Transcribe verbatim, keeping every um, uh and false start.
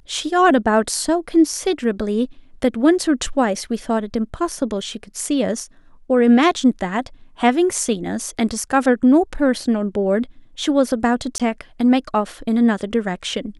She ought about so considerably that once or twice we thought it impossible she could see us, or imagined that, having seen us and discovered no person on board, she was about to tack and make off in another direction.